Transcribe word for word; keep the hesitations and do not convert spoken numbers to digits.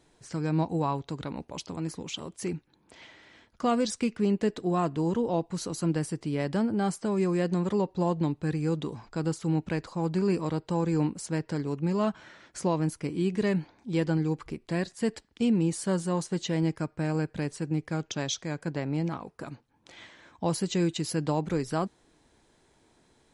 stavljamo u autogramu, poštovani slušaoci. Klavirski kvintet u A-duru, opus osamdeset jedan, nastao je u jednom vrlo plodnom periodu, kada su mu prethodili oratorijum Sveta Ljudmila, slovenske igre, jedan ljubki tercet i misa za osvećenje kapele predsjednika Češke akademije nauka. Osjećajući se dobro i zadovoljno,